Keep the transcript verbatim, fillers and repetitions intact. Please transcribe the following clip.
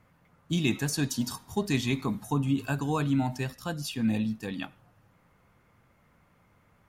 Il est à ce titre protégé comme produit agroalimentaire traditionnel italien.